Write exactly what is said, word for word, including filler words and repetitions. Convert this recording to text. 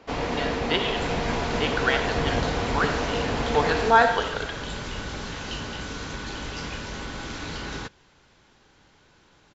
In addition, it granted him free means for his livelihood.